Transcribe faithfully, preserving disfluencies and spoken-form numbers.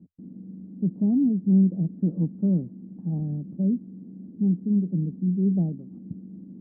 The town was named after Ophir, a place mentioned in the Hebrew Bible.